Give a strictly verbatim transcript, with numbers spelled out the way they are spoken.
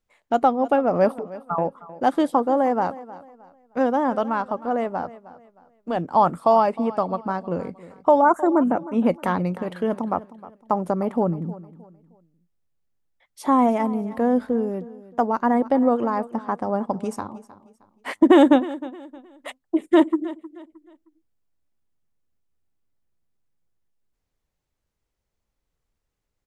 แล้วตองก็ไปแบบไปคุยกับเขาแล้วคือเขาก็เลยแบบเออตั้งแต่ต้นมาเขาก็เลยแบบเหมือนอ่อนข้อให้พี่ตองมากๆเลยเพราะว่าคือมันแบบมีเหตุการณ์หนึ่งคือคือต้องแบบตองจะไม่ทนใช่อันนี้ก็คือแต่ว่าอันนั้นเป็น work life นะคะแต่วันของพี่สาว